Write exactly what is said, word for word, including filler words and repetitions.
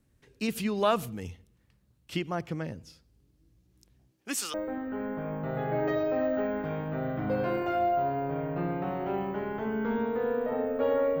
If you love me, keep my commands. This is